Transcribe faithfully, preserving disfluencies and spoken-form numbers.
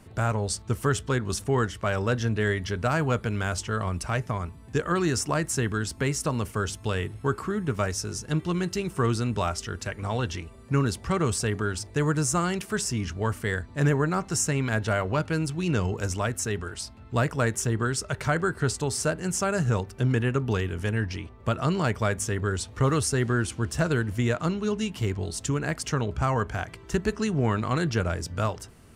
battles. The first blade was forged by a legendary Jedi weapon master on Tython. The earliest lightsabers, based on the first blade, were crude devices implementing frozen blaster technology. Known as proto-sabers, they were designed for siege warfare, and they were not the same agile weapons we know as lightsabers. Like lightsabers, a kyber crystal set inside a hilt emitted a blade of energy. But unlike lightsabers, proto-sabers were tethered via unwieldy cables to an external power pack, typically worn on a Jedi's belt.